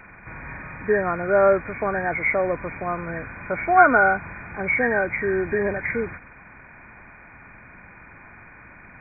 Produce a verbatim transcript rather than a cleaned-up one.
being on the road, performing as a solo performer, performer and singer, to being in a troupe.